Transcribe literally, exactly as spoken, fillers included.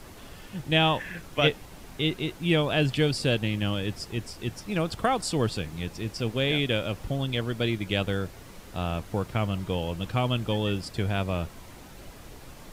Now, but it, it, it, you know, as Joe said, you know, it's it's it's you know, it's crowdsourcing. It's it's a way yeah. to, of pulling everybody together uh, for a common goal, and the common goal is to have a